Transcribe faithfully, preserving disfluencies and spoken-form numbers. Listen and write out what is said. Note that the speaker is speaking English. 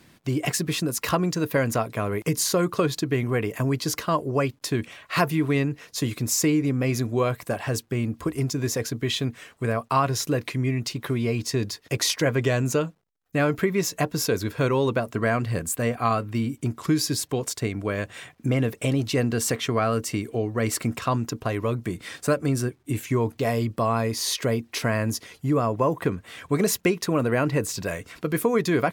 the exhibition that's coming to the Ferens Art Gallery. It's so close to being ready, and we just can't wait to have you in so you can see the amazing work that has been put into this exhibition with our artist-led, community-created extravaganza. Now, in previous episodes, we've heard all about the Roundheads. They are the inclusive sports team where men of any gender, sexuality or race can come to play rugby. So that means that if you're gay, bi, straight, trans, you are welcome. We're going to speak to one of the Roundheads today. But before we do, I've